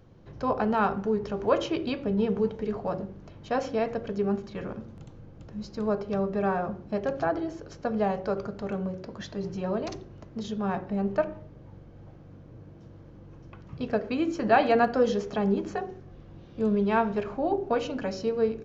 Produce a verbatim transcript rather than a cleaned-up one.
то она будет рабочей и по ней будут переходы. Сейчас я это продемонстрирую. То есть вот я убираю этот адрес, вставляю тот, который мы только что сделали, нажимаю Enter. И как видите, да, я на той же странице, и у меня вверху очень красивый